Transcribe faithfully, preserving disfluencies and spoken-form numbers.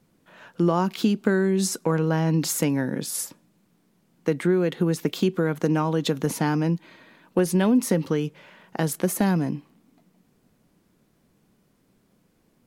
law keepers or land singers. The druid who was the keeper of the knowledge of the salmon was known simply as the salmon.